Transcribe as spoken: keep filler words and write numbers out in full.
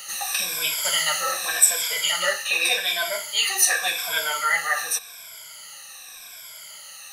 Can we put a number when it says bid number? Can we put a number? You can certainly put a number in reference.